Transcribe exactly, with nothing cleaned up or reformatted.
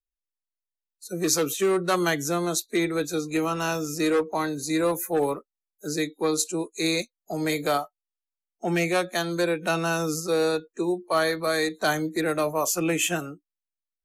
So if we substitute the maximum speed, which is given as zero point zero four is equals to a omega. Omega can be written as uh, two pi by time period of oscillation.